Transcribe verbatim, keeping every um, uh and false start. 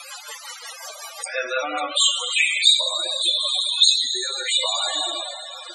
And then on the other side,